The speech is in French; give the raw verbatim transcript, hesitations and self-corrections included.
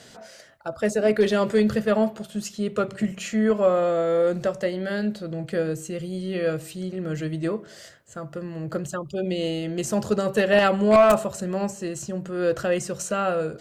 Après, c'est vrai que j'ai un peu une préférence pour tout ce qui est pop culture, euh, entertainment, donc euh, séries, euh, films, jeux vidéo. C'est un peu mon, comme c'est un peu mes, mes centres d'intérêt à moi, forcément, c'est si on peut travailler sur ça, euh,